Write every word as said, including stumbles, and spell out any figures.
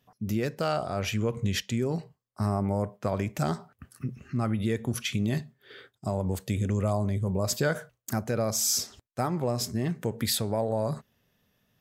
Dieta a životný štýl a mortalita na vidieku v Číne alebo v tých rurálnych oblastiach. A teraz tam vlastne popisovala